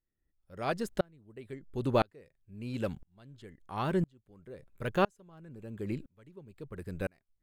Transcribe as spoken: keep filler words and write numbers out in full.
ராஜஸ்தானி உடைகள் பொதுவாக நீலம், மஞ்சள், ஆரஞ்சு போன்ற பிரகாசமான நிறங்களில் வடிவமைக்கப்படுகின்றன.